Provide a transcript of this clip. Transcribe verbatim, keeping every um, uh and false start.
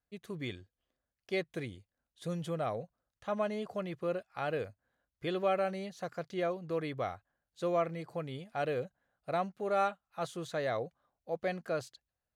इथुबिल, के three, झुन्झुनुआव थामानि खनिफोर आरो भीलवाड़ानि साखाथियाव दरिबा जवारनि खनि आरो रामपुरा आचुचायाव अपेनकास्ट।